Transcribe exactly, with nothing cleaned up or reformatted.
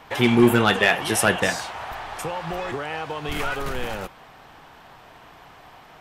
Keep moving like that, just like that. twelve more grab on the other end.